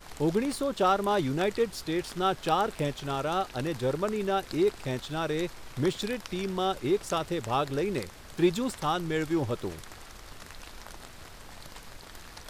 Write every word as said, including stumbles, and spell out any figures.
ઓગણીસસો ચારમાં યુનાઇટેડ સ્ટેટ્સના ચાર ખેંચનારા અને જર્મનીના એક ખેંચનારે મિશ્રિત ટીમમાં એક સાથે ભાગ લઈને ત્રીજું સ્થાન મેળવ્યું હતું.